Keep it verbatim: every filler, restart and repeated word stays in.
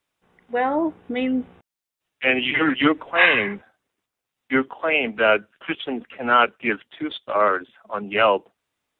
Well, I mean... And your your claim, your claim that Christians cannot give two stars on Yelp